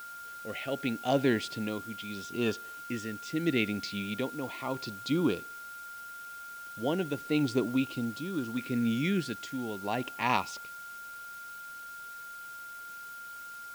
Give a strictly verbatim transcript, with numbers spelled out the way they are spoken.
or helping others to know who Jesus is is intimidating to you, you don't know how to do it, one of the things that we can do is we can use a tool like Ask.